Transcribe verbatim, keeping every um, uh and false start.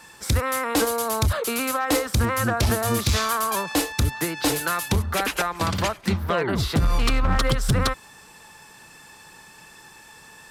E vai descendo até o chão. O dedinho na boca, dá uma volta e vai no chão. E vai descendo.